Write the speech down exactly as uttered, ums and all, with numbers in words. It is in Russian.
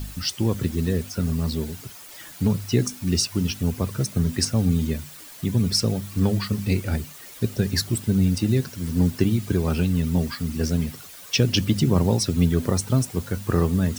что определяет цену на золото. Но текст для сегодняшнего подкаста написал не я. Его написала Notion эй ай. Это искусственный интеллект внутри приложения Notion для заметок. чат джи пи ти ворвался в медиапространство как прорывная